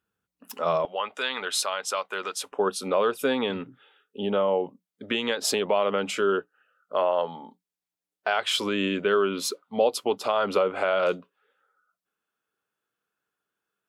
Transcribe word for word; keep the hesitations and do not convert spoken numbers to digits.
uh, one thing, and there's science out there that supports another thing. And, you know, being at Saint Bonaventure, um, actually there was multiple times I've had